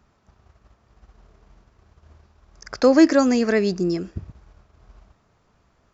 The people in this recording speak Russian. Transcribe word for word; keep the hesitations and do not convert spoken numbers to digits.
кто выиграл на евровидении